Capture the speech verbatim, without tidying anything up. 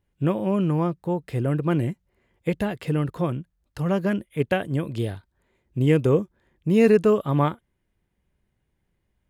ᱱᱚᱜᱼᱚ ᱱᱚᱣᱟ ᱠᱚ ᱠᱷᱮᱞᱚᱸᱰ ᱢᱟᱱᱮ ᱮᱴᱟᱜ ᱠᱷᱮᱞᱚᱸᱰ ᱠᱷᱚᱱ ᱛᱷᱚᱲᱟᱜᱟᱱ ᱮᱴᱟᱜ ᱧᱚᱜ ᱜᱮᱭᱟ ᱱᱤᱭᱟᱹ ᱫᱚ ᱾ ᱱᱤᱭᱟᱹ ᱨᱮᱫᱚ ᱟᱢᱟᱜ